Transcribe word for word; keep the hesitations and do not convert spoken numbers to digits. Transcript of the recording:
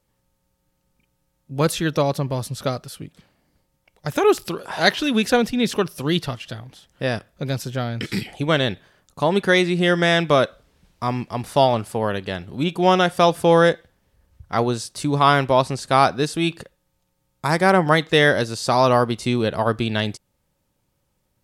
What's your thoughts on Boston Scott this week? I thought it was th- actually week seventeen. He scored three touchdowns. Yeah, against the Giants. He went in. Call me crazy here, man, but I'm I'm falling for it again. Week one, I fell for it. I was too high on Boston Scott. This week, I got him right there as a solid R B two at R B nineteen.